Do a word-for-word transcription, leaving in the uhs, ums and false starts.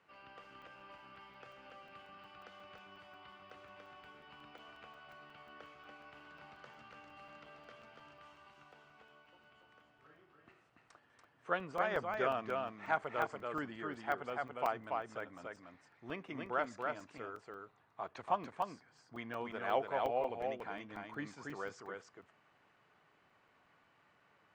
Friends, I have, I have done, done half a dozen, half a dozen through the years, half a dozen, half a dozen five-minute segments, segments linking, linking breast, breast cancer, cancer uh, to, fungus. Uh, to fungus. We know we that, know alcohol that alcohol of any kind increases, increases the risk, the risk of